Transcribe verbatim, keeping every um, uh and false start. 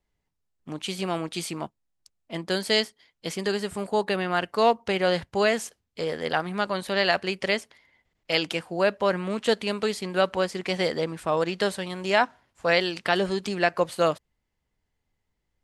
Muchísimo, muchísimo. Entonces, eh, siento que ese fue un juego que me marcó, pero después, eh, de la misma consola de la Play tres, el que jugué por mucho tiempo y sin duda puedo decir que es de, de mis favoritos hoy en día, fue el Call of Duty Black Ops dos.